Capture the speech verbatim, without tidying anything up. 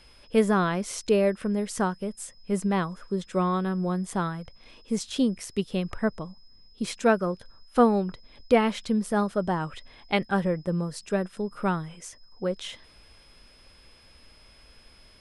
His eyes stared from their sockets, his mouth was drawn on one side, his cheeks became purple. He struggled, foamed, dashed himself about, and uttered the most dreadful cries, which